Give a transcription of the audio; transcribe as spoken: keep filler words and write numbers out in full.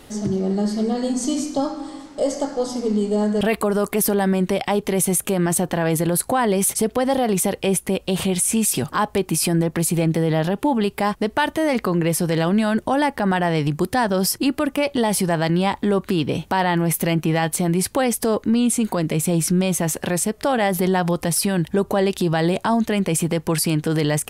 A nivel nacional, insisto, esta posibilidad de... Recordó que solamente hay tres esquemas a través de los cuales se puede realizar este ejercicio, a petición del presidente de la República, de parte del Congreso de la Unión o la Cámara de Diputados, y porque la ciudadanía lo pide. Para nuestra entidad se han dispuesto mil cincuenta y seis mesas receptoras de la votación, lo cual equivale a un treinta y siete por ciento de las que